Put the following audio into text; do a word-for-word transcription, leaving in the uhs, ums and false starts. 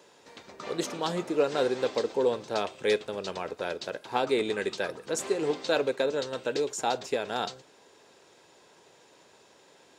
ಒಂದಿಷ್ಟು ಮಾಹಿತಿಗಳನ್ನು ಅದರಿಂದ ಪಡ್ಕೊಳ್ಳುವಂಥ ಪ್ರಯತ್ನವನ್ನು ಮಾಡ್ತಾ ಇರ್ತಾರೆ. ಹಾಗೆ ಇಲ್ಲಿ ನಡೀತಾ ಇದೆ. ರಸ್ತೆಯಲ್ಲಿ ಹೋಗ್ತಾ ಇರಬೇಕಾದ್ರೆ ನನ್ನ ತಡೆಯೋಕ್ಕೆ ಸಾಧ್ಯನಾ?